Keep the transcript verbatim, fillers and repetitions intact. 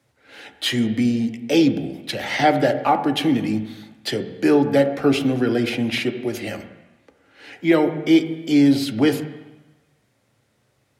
to be able to have that opportunity to build that personal relationship with him. You know, it is with